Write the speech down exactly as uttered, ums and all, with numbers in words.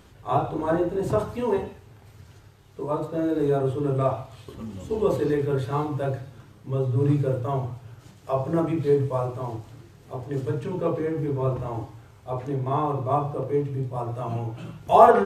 आप तुम्हारे इतने सख्त क्यों हैं? तो अर्ज़ कहने लगे, या रसूल अल्लाह, सुबह से लेकर शाम तक मजदूरी करता हूँ, अपना भी पेट पालता हूँ, अपने बच्चों का पेट भी पालता हूँ, अपने माँ और बाप का पेट भी पालता हूँ, और